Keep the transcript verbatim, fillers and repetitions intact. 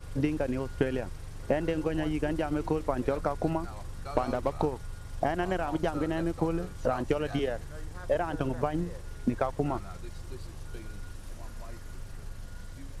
dinka ni Australia ende ngonya yigan jame kol panchol kakuma panda bako ena ne ram jam gene kol ranchol dier era antong bany ni kakuma